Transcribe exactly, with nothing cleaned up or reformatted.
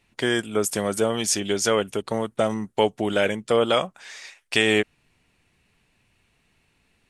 que los temas de domicilio se ha vuelto como tan popular en todo lado que